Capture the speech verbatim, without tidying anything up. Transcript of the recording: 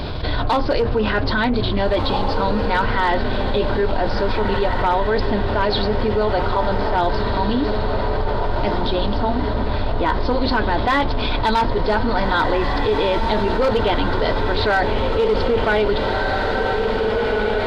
Also, if we have time, did you know that James Holmes now has a group of social media followers, sympathizers, if you will, that call themselves homies, as in James Holmes? Yeah, so we'll be talking about that. And last but definitely not least, it is, and we will be getting to this for sure, it is Food Friday, which